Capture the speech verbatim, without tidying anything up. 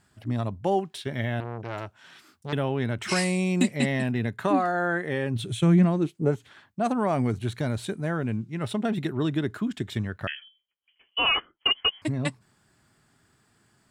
to me on a boat and, uh, you know, in a train and in a car. And so, you know, there's, there's nothing wrong with just kind of sitting there and, and, you know, sometimes you get really good acoustics in your car. You know?